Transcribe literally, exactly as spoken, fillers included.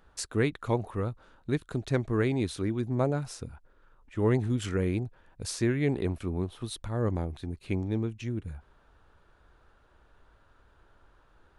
This great conqueror lived contemporaneously with Manasseh, during whose reign Assyrian influence was paramount in the kingdom of Judah.